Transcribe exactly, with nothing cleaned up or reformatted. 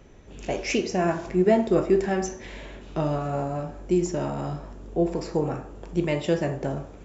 like trips ah we went to a few times uh this uh old folks home ah dementia centre